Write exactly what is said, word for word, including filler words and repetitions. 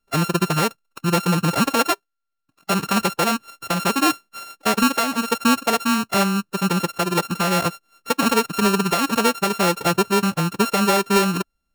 eine gewisse Sicherheit, die der Zumindest nicht einzuverletzen. Ähm, ich kann das spoilern, keine Zeit mehr. Äh, insofern, um das jetzt nie zu verletzen, ähm, deswegen bin ich jetzt gerade die letzten Tage auf Treffen unterwegs, ich bin nur so wie die Bank unterwegs, weil ich halt äh, hochloben und ruhig sein soll für